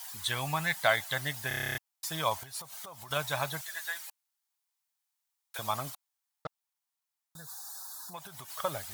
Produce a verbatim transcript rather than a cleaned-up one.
ଯେଉଁମାନେ ଟାଇଟାନିକ୍ ସେଇ ଅଭିଶପ୍ତ ବୁଡ଼ା ଜାହାଜଟିରେ ଯାଇ ସେମାନଙ୍କ ମୋତେ ଦୁଃଖ ଲାଗେ।